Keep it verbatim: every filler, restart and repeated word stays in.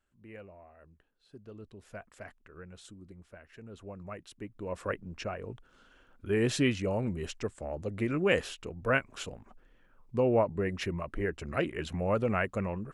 "Be alarmed," said the little fat factor in a soothing fashion, as one might speak to a frightened child. "This is young Mister Fothergill West of Branksome, though what brings him up here tonight is more than I can understand.